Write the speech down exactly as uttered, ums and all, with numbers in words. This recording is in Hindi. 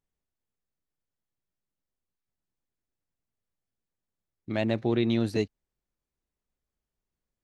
मैंने पूरी न्यूज़ देखी।